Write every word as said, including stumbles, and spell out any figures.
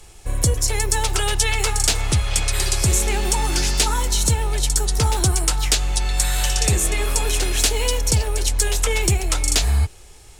Если хочешь, ты, девочка, жди.